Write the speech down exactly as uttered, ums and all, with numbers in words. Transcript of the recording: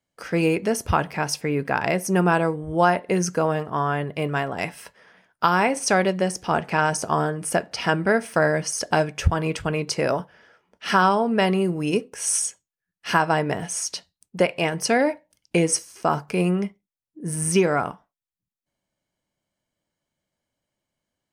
create this podcast for you guys, no matter what is going on in my life. I started this podcast on September first of twenty twenty-two. How many weeks have I missed? The answer is fucking zero.